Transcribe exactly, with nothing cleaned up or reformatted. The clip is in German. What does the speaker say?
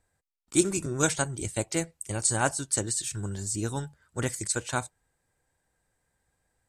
Dem gegenüber standen die Effekte der nationalsozialistischen Modernisierung und der Kriegswirtschaft.